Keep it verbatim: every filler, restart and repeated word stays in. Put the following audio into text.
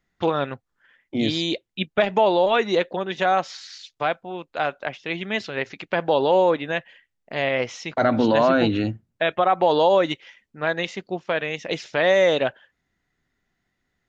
plano. Isso. E hiperboloide é quando já s- vai para as três dimensões. Aí fica hiperboloide, né? É, circun, né, circun, Paraboloide. é paraboloide, não é nem circunferência, é esfera.